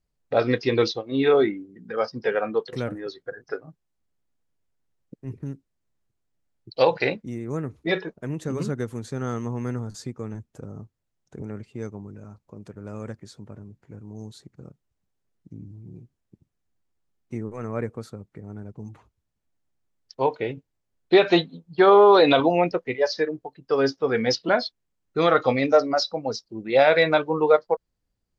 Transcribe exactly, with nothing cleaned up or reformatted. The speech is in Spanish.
vas metiendo el sonido y le vas integrando otros claro. sonidos diferentes, ¿no? Ujú. Ok, Y bueno, fíjate. hay muchas Ujú. cosas que funcionan más o menos así con esta tecnología, como las controladoras que son para mezclar música y, y bueno, varias cosas que van a la compu. Ok. Fíjate, yo en algún momento quería hacer un poquito de esto de mezclas. ¿Tú me recomiendas más como estudiar en algún lugar